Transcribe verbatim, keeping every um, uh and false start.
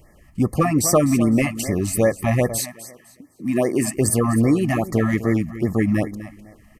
you're playing so many matches that perhaps, you know, is, is there a need after every every match